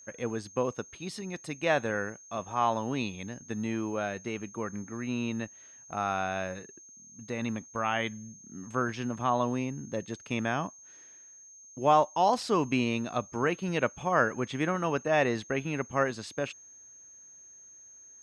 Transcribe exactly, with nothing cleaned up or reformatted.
it was both a piecing it together of Halloween, the new uh, David Gordon Green, uh, Danny McBride version of Halloween that just came out, while also being a Breaking It Apart, which if you don't know what that is, Breaking It Apart is a special